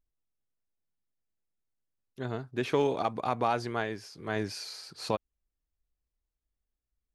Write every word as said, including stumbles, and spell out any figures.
Aham. Deixou a, a base mais, mais sólida.